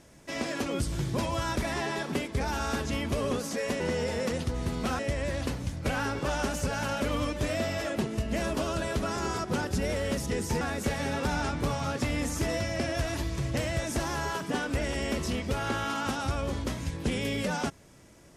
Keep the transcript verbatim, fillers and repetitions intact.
Uma réplica de você, pra passar o tempo que eu vou levar pra te esquecer. Mas ela pode ser exatamente igual que a